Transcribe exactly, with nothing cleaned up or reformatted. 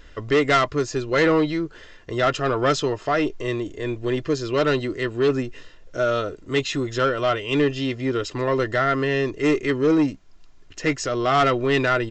a big guy puts his weight on you and y'all trying to wrestle or fight, and and when he puts his weight on you, it really uh, makes you exert a lot of energy. If you're the smaller guy, man, it, it really takes a lot of wind out of you.